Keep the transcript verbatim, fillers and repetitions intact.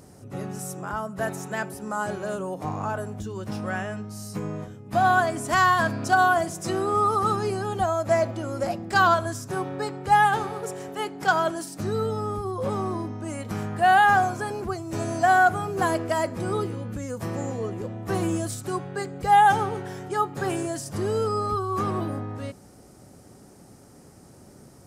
Gives a smile that snaps my little heart into a trance. Boys have toys too, you know they do. They call us stupid girls, they call us stupid girls. And when you love them like I do, you'll be a fool. You'll be a stupid girl, you'll be a stupid